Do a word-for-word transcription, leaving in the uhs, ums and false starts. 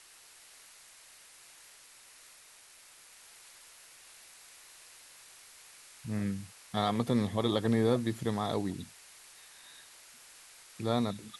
امم. انا عامه الحوار الاغاني ده بيفرق معاه قوي. لا انا